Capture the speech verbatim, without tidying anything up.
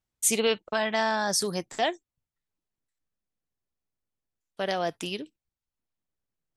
Sirve para sujetar, para batir.